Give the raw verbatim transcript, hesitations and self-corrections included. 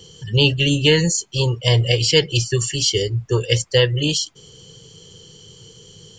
Negligence in an action is sufficient to establish